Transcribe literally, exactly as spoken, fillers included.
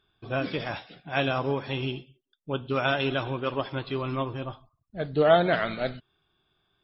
الفاتحة على روحه والدعاء له بالرحمة والمغفرة. الدعاء نعم